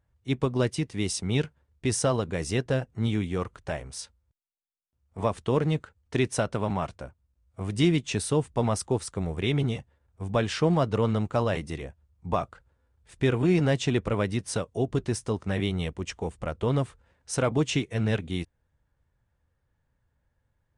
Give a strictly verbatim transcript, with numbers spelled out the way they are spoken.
и поглотит весь мир, писала газета Нью-Йорк Таймс. Во вторник, тридцатого марта, в девять часов по московскому времени, в Большом адронном коллайдере, БАК, впервые начали проводиться опыты столкновения пучков протонов с рабочей энергией